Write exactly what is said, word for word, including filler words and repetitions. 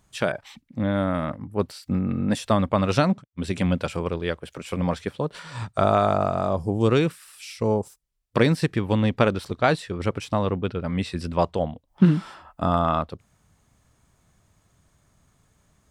чаю. Е, от нещодавно пан Риженко, з яким ми теж говорили якось про Чорноморський флот, е, говорив, що в принципі вони передислокацію вже починали робити там місяць-два тому. Mm. Е, тобто